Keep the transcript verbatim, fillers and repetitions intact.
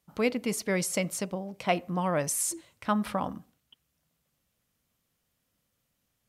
Where did this very sensible Kate Morris come from?